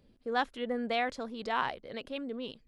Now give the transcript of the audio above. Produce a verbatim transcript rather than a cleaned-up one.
He left it in there till he died, and it came to me.